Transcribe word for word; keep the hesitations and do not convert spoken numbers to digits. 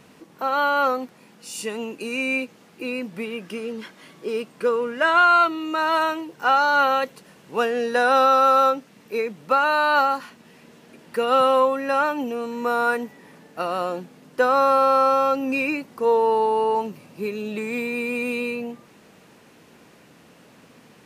ang siyang iibigin. Ikaw lamang at walang iba. Ikaw lang naman ang tangi kong hiling.